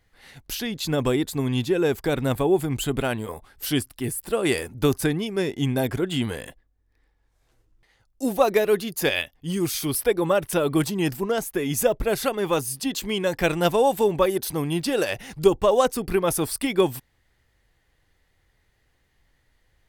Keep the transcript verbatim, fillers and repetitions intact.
Przyjdź na bajeczną niedzielę w karnawałowym przebraniu. Wszystkie stroje docenimy i nagrodzimy. Uwaga rodzice! Już szóstego marca o godzinie dwunastej zapraszamy Was z dziećmi na karnawałową bajeczną niedzielę do Pałacu Prymasowskiego w